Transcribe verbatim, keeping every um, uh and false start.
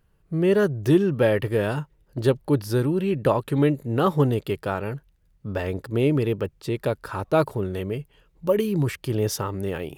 मेरा दिल बैठ गया जब कुछ ज़रूरी डॉक्यूमेंट न होने के कारण बैंक में मेरे बच्चे का खाता खोलने में बड़ी मुश्किलें सामने आईं।